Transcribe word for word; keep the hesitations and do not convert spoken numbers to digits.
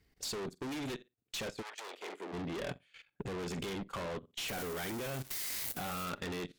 So it's believed that chess originally came from India. There was a game called Chaturanga, uh, and it